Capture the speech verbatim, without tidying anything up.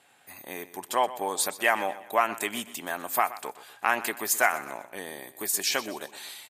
E purtroppo sappiamo quante vittime hanno fatto anche quest'anno eh, queste sciagure,